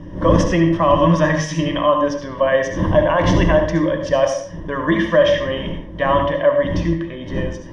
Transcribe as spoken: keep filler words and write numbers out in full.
ghosting problems I've seen on this device. I've actually had to adjust the refresh rate down to every two pages.